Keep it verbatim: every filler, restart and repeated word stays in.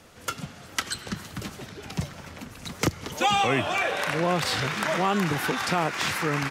What a wonderful touch from